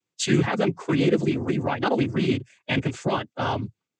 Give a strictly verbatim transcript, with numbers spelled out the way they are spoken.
to have them creatively rewrite, not only read and confront um,